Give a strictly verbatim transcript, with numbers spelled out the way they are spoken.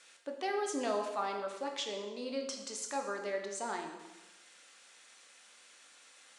but there was no fine reflection needed to discover their design.